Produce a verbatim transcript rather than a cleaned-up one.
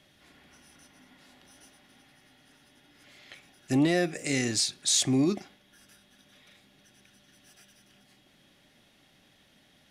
The nib is smooth.